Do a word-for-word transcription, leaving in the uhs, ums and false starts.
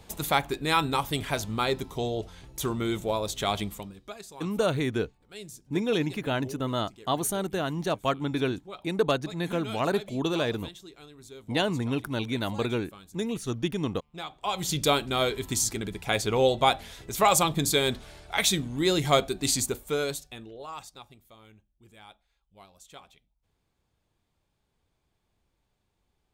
It's the fact that now nothing has made the call to remove wireless charging from their baseline. എന്താ ഇത്? നിങ്ങൾ എനിക്ക് കാണിച്ചു തന്ന അവസാനത്തെ അഞ്ച് അപ്പാർട്ട്മെന്റുകൾ എന്റെ ബജറ്റിനേക്കാൾ വളരെ കൂടുതലായിരുന്നു. ഞാൻ നിങ്ങൾക്ക് നൽകിയ നമ്പറുകൾ നിങ്ങൾ ശ്രദ്ധിക്കുന്നുണ്ടോ? Now, I obviously don't know if this is going to be the case at all, but as far as I'm concerned, I actually really hope that this is the first and last nothing phone without wireless charging.